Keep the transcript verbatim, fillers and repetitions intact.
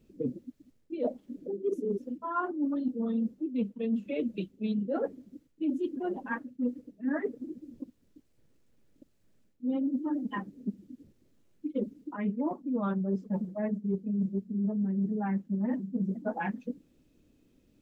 Here, so this is how we are going to differentiate between the physical activity and mental activity. Here, I hope you understand that between, between the mental action and physical action.